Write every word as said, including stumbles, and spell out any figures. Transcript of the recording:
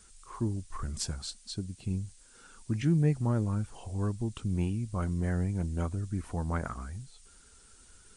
"Cruel princess," said the king, "would you make my life horrible to me by marrying another before my eyes?"